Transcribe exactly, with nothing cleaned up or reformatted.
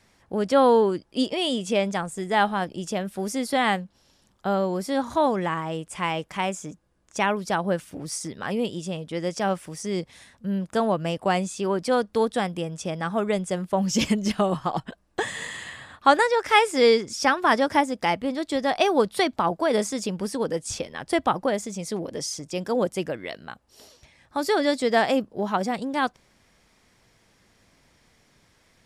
我就因为以前讲实在话，以前服侍虽然呃我是后来才开始加入教会服侍嘛，因为以前也觉得教会服侍嗯跟我没关系，我就多赚点钱，然后认真奉献就好。好，那就开始想法就开始改变，就觉得哎，我最宝贵的事情不是我的钱啊，最宝贵的事情是我的时间跟我这个人嘛。好，所以我就觉得哎，我好像应该要